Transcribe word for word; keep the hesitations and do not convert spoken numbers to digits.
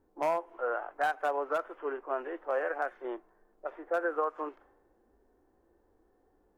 ما در دوازده تا تولید کننده تایر هستیم و سیصد هزار تن